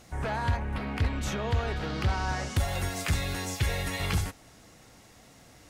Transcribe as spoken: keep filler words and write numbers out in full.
Back, enjoy the ride.